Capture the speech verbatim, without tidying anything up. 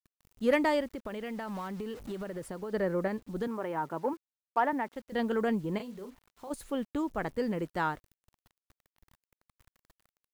இரண்டாயிரத்து பன்னிரண்டாம் ஆண்டில் இவரது சகோதரருடன் முதன்முறையாகவும் பல நட்சத்திரங்களுடன் இணைந்தும் ஹவுஸ்ஃபுல் டூ படத்தில் நடித்தார்.